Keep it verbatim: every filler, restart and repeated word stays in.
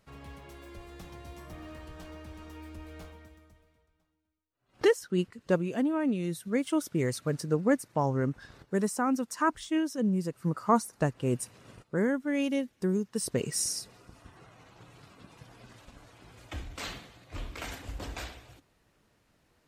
This week, W N U R News' Rachel Spears went to the Ritz Ballroom, where the sounds of tap shoes and music from across the decades reverberated through the space.